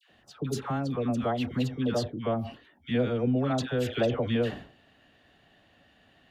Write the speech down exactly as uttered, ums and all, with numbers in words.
zu bezahlen, sondern sagen, ich möchte mir das über mehrere Monate, vielleicht auch mehrere